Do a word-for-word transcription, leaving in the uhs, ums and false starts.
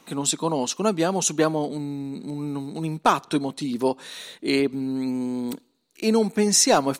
che non si conoscono, abbiamo, subiamo un, un, un impatto emotivo e, e non pensiamo